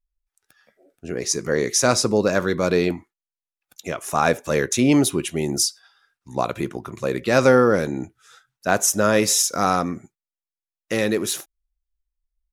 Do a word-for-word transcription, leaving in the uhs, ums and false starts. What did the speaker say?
which makes it very accessible to everybody. You have five player teams, which means a lot of people can play together, and that's nice. Um, and it was